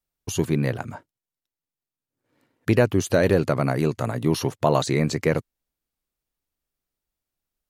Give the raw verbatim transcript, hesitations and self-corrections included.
Jusufin elämä. Pidätystä edeltävänä iltana Jusuf palasi ensi kertaa